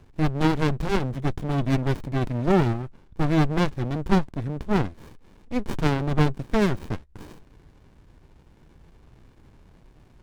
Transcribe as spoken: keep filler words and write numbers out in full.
He had not had time to get to know the investigating lawyer, though he had met him and talked to him twice, each time about the fair effect.